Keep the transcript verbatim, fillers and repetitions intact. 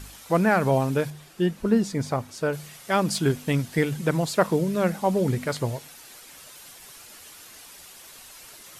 var närvarande vid polisinsatser i anslutning till demonstrationer av olika slag.